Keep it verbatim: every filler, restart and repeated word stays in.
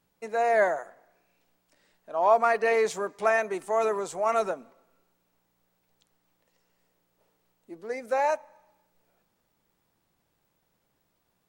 there. And all my days were planned before there was one of them. You believe that?